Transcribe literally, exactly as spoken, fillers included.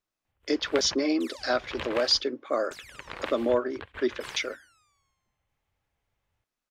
It was named after the western part of Aomori Prefecture.